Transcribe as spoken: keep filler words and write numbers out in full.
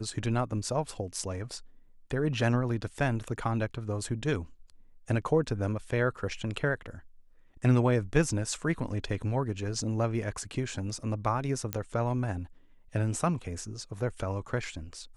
who do not themselves hold slaves, very generally defend the conduct of those who do, and accord to them a fair Christian character, and in the way of business frequently take mortgages and levy executions on the bodies of their fellow men, and in some cases of their fellow Christians.